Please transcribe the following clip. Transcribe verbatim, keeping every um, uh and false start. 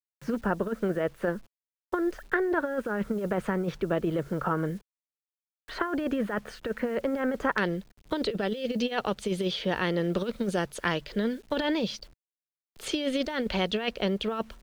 super Brückensätze. Und andere sollten dir besser nicht über die Lippen kommen. Schau dir die Satzstücke in der Mitte an und überlege dir, ob sie sich für einen Brückensatz eignen oder nicht. Ziehe sie dann per Drag and Drop